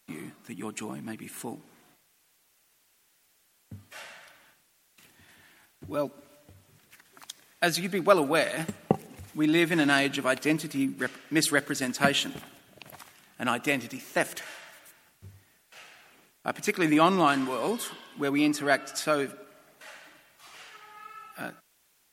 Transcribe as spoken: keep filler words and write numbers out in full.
you, that your joy may be full. Well, as you'd be well aware, we live in an age of identity rep- misrepresentation and identity theft. Uh, particularly in the online world, where we interact so uh,